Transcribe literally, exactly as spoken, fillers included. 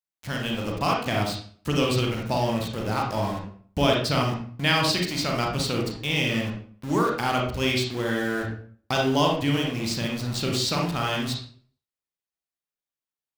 turned into the podcast for those that have been following us for that long. But um, now sixty-some episodes in, we're at a place where I love doing these things. And so sometimes